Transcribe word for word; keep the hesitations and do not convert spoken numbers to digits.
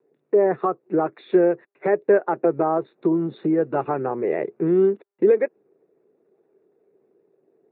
හත් ලක්ෂ හැට අට හදාස් තුන්සිය දහනවයයි. ඊළඟට